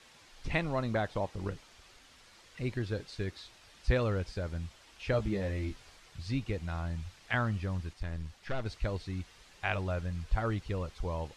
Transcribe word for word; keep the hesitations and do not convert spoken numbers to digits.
ten running backs off the rip. Akers at six, Taylor at seven, Chubby at eight, Zeke at nine, Aaron Jones at ten, Travis Kelce at eleven, Tyreek Hill at twelve,